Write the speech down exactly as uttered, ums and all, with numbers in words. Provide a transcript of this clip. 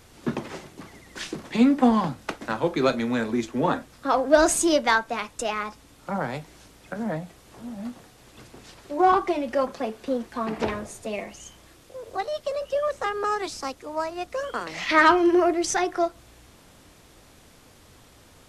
Ping pong. I hope you let me win at least one. Oh, we'll see about that, Dad. All right. All right. All right. We're all going to go play ping pong downstairs. What are you going to do with our motorcycle while you're gone? Our motorcycle?